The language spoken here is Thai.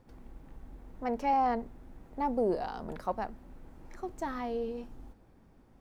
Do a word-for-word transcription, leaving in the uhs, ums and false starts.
มันแค่น่าเบื่อเหมือนเขาแบบเข้าใจ